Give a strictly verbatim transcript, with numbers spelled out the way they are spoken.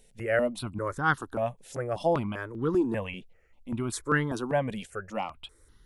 The Arabs of North Africa fling a holy man willy-nilly into a spring as a remedy for drought.